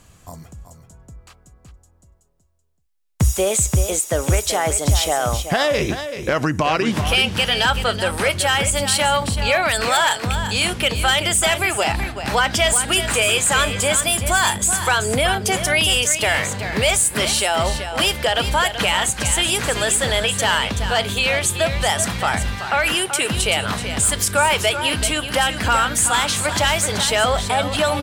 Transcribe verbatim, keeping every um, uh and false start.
Um, um. This is the Rich Eisen Show. Hey, everybody. Can't get enough of the Rich Eisen Show? You're in luck. You can find us everywhere. Watch us weekdays on Disney Plus from noon to three Eastern. Miss the show? We've got a podcast so you can listen anytime. But here's the best part. Our YouTube channel. Subscribe at youtube.com slash Rich Eisen Show and you'll